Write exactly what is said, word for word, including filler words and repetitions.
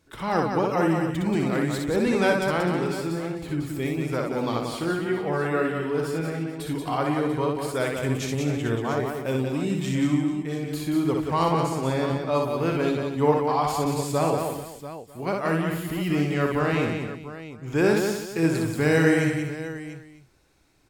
Car, what are you doing? Are you spending that time listening to things that will not serve you, or are you listening to audiobooks that can change your life and lead you into the promised land of living your awesome self? What are you feeding your brain? This is very